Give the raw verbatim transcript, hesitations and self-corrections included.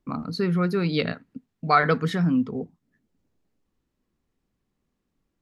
嘛，所以说就也玩的不是很多。